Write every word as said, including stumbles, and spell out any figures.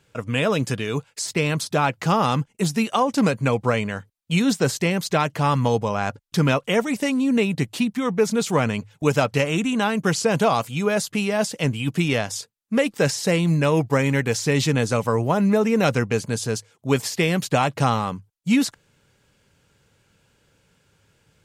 of mailing to do, Stamps dot com is the ultimate no-brainer. Use the Stamps dot com mobile app to mail everything you need to keep your business running with up to eighty-nine percent off U S P S and U P S. Make the same no-brainer decision as over one million other businesses with Stamps dot com. Use